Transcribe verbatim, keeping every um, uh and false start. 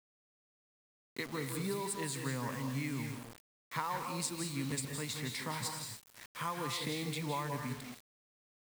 It reveals, Israel, and you, how easily you misplace your trust, how ashamed you are to be